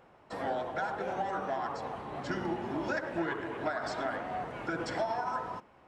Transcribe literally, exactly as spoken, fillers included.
Back in the water box to liquid last night. The tar